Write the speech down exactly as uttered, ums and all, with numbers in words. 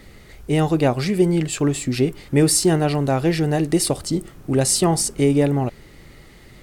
et un regard juvénile sur le sujet, mais aussi un agenda régional des sorties où la science et également la